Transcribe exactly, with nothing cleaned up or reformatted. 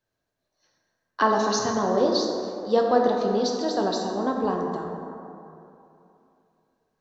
A la façana oest hi ha quatre finestres a la segona planta.